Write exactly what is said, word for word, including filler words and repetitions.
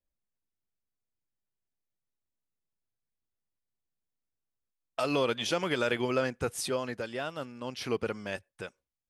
Allora, diciamo che la regolamentazione italiana non ce lo permette.